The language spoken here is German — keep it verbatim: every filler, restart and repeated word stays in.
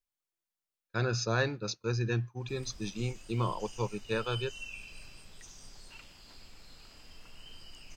Kann es sein, dass Präsident Putins Regime immer autoritärer wird?